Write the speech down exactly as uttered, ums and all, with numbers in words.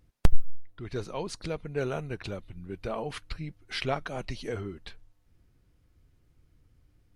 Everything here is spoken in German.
Durch das Ausklappen der Landeklappen wird der Auftrieb schlagartig erhöht.